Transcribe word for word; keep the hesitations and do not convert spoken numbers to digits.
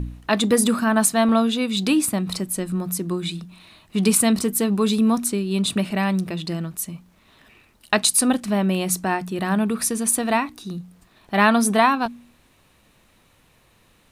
Ač bez ducha na svém loži, vždy jsem přece v moci boží. Vždy jsem přece v boží moci, jenž mě chrání každé noci. Ač co mrtvé mi je spátí, ráno duch se zase vrátí. Ráno zdráva